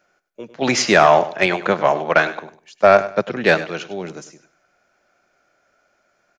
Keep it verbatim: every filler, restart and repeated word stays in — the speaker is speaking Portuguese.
Um policial em um cavalo branco está patrulhando as ruas da cidade.